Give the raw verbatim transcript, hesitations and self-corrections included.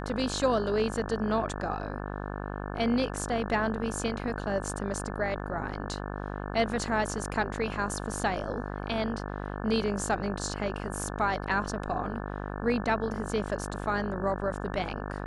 To be sure, Louisa did not go, and next day Bounderby sent her clothes to Mister Gradgrind, advertised his country house for sale, and, needing something to take his spite out upon, redoubled his efforts to find the robber of the bank,